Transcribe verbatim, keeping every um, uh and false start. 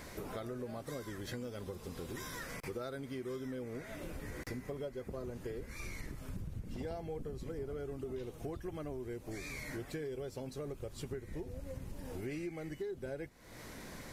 కళ్ళల్లో మాత్రం అది విషంగా కనబడుతుంటుంది. ఉదాహరణకి ఈ రోజు మేము సింపుల్ గా చెప్పాలంటే కియా మోటార్స్ లో ఇరవై రెండు వేల కోట్లు మనం రేపు వచ్చే ఇరవై సంవత్సరాలు ఖర్చు పెడుతూ వెయ్యి మందికి డైరెక్ట్